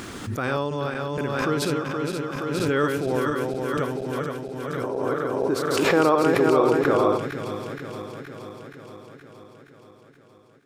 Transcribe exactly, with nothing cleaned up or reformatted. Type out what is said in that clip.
Bound and imprisoned, therefore don't go. This cannot be the will of God.